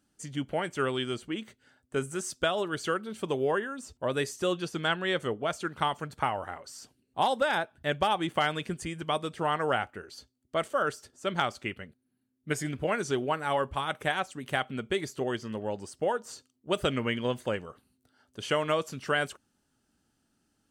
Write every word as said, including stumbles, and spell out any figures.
sixty-two points early this week. Does this spell a resurgence for the Warriors, or are they still just a memory of a Western Conference powerhouse? All that, and Bobby finally concedes about the Toronto Raptors. But first, some housekeeping. Missing the Point is a one-hour podcast recapping the biggest stories in the world of sports with a New England flavor. The show notes and transcripts